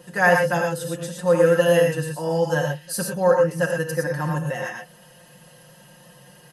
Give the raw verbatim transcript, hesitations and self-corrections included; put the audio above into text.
you guys about the switch to Toyota and just all the support and stuff that's going to come with that.